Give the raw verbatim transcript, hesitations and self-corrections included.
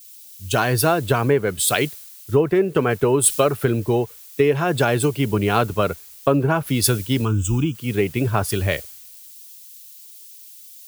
जायज़ा जामे website rotten tomatoes पर फिल्म को तेरह जायज़ों की बुनियाद पर पंद्रह फीसद की मंजूरी की रेटिंग हासिल है।